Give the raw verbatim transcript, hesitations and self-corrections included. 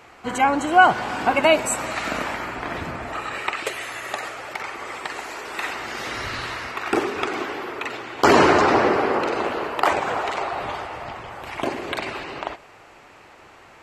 The challenge as well. Okay, thanks.